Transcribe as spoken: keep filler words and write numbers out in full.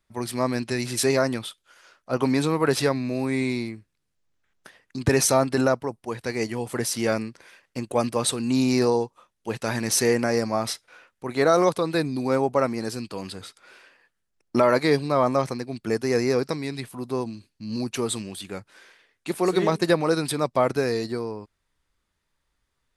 aproximadamente dieciséis años. Al comienzo me parecía muy interesante la propuesta que ellos ofrecían en cuanto a sonido, puestas en escena y demás, porque era algo bastante nuevo para mí en ese entonces. La verdad que es una banda bastante completa y a día de hoy también disfruto mucho de su música. ¿Qué fue lo que más Sí, te llamó la atención aparte de ello?